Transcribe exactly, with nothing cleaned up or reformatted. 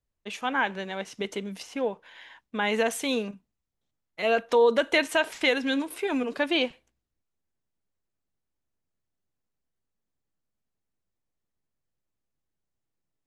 apaixonada, né? O S B T me viciou. Mas assim, era toda terça-feira o mesmo filme, nunca vi.